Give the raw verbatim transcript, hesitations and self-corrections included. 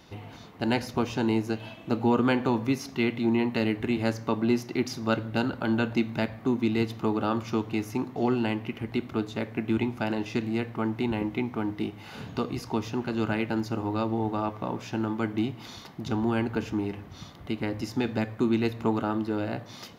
The next question is, the government of which state union territory has published its work done under the Back to Village program showcasing all ninety thirty project during financial year twenty nineteen twenty? तो इस question का जो right answer होगा वो होगा आपका option number D, Jammu and Kashmir. ठीक है, जिसमें बैक टू विलेज प्रोग्राम जो है